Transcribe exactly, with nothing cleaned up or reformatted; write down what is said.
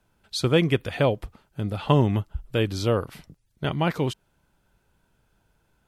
so they can get the help and the home they deserve. Now, Michael,